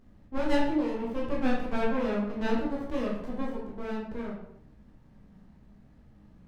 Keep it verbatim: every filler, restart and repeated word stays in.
One afternoon, he sent the rest of Gabrielle and Nelson to stay up to visit the grand girl.